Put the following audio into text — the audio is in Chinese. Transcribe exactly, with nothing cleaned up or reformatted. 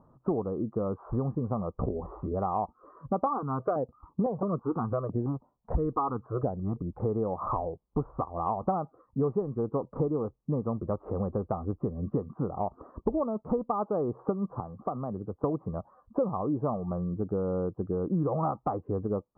做了一个实用性上的妥协了哦。那当然呢，在内充的质感上面，其实 K 八 的质感也比 K 六 好不少了哦。当然，有些人觉得说 K 六 的内充比较前卫，这个当然是见仁见智了哦。不过呢 ，K 八 在生产贩卖的这个周期呢，正好遇上我们这个这个裕隆啊带起的这个